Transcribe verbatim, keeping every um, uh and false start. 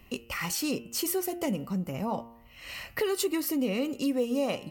다시 치솟았다는 건데요. 클루츠 교수는 이외에